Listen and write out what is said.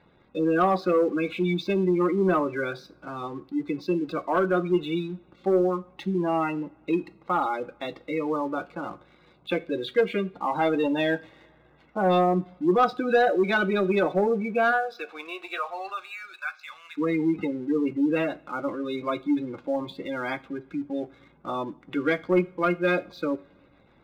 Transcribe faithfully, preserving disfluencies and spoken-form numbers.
And then also, make sure you send me your email address. Um, you can send it to r w g four two nine eight five at A O L dot com. Check the description. I'll have it in there. Um, you must do that. We got to be able to get a hold of you guys. If we need to get a hold of you, that's the only way we can really do that. I don't really like using the forums to interact with people um, directly like that. So